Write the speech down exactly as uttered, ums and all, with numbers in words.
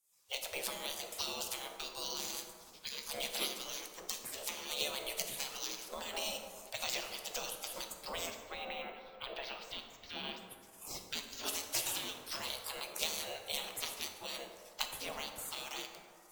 It's before I can pause for a bubble. And you travel the taxes for you and you can travel money. Because you don't have to do as much green screening under those things. But with the time, try and again, you know exactly when. That's your right soda.